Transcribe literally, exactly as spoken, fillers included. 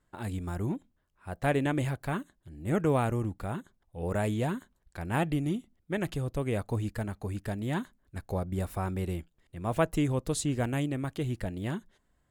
agimaru, hatarĩ na mĩhaka, nĩ ũndũ wa rũruka, ũraiya, kana ndini, mena kĩhoto gĩa kũhika na kũhikania na kwambia bamĩrĩ. Nĩ mabatie ihoto ciganaine makĩhikania